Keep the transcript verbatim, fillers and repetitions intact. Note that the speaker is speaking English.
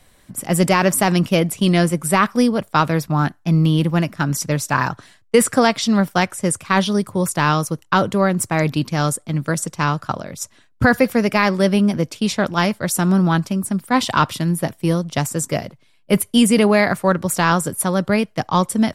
As a dad of seven kids, he knows exactly what fathers want and need when it comes to their style. This collection reflects his casually cool styles with outdoor-inspired details and versatile colors. Perfect for the guy living the t-shirt life or someone wanting some fresh options that feel just as good. It's easy to wear, affordable styles that celebrate the ultimate